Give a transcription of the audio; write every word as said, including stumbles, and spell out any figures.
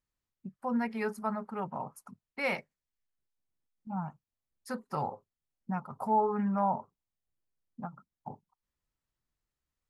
一本だけ四つ葉のクローバーを作って、まあ、ちょっと、なんか幸運の、なんかこ